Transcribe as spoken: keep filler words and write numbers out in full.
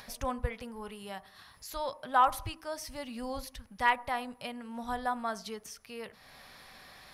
stone pelting हो रही है. So loudspeakers were used that time in mohalla masjids के